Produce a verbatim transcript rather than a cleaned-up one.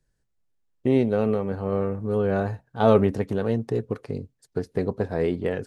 Y no, no, mejor me voy a, a dormir tranquilamente porque después tengo pesadillas